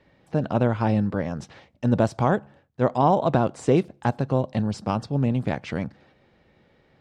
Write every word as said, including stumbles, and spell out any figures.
than other high-end brands. And the best part? They're all about safe, ethical, and responsible manufacturing.